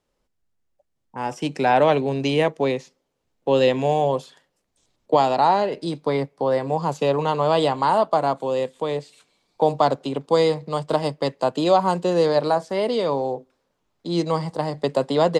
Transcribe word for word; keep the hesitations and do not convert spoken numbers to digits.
Ah, sí, claro, algún día pues podemos cuadrar y pues podemos hacer una nueva llamada para poder pues compartir pues nuestras expectativas antes de ver la serie o y nuestras expectativas